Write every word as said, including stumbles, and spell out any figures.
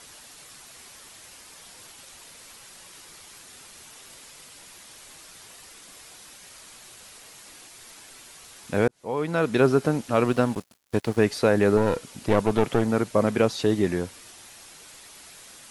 Evet, o oyunlar biraz zaten harbiden bu Path of Exile ya da Diablo dört oyunları bana biraz şey geliyor.